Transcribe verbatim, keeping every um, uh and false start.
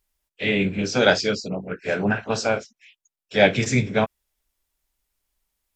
e incluso gracioso, ¿no? Porque algunas cosas que aquí significan